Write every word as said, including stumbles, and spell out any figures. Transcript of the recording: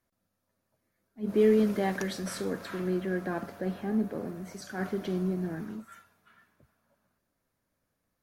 Iberian daggers and swords were later adopted by Hannibal and his Carthaginian armies.